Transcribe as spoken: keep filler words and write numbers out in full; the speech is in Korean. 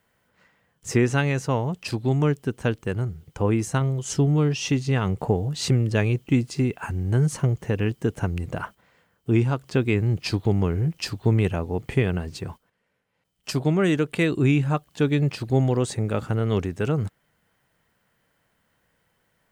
세상에서 죽음을 뜻할 때는 더 이상 숨을 쉬지 않고 심장이 뛰지 않는 상태를 뜻합니다. 의학적인 죽음을 죽음이라고 표현하지요. 죽음을 이렇게 의학적인 죽음으로 생각하는 우리들은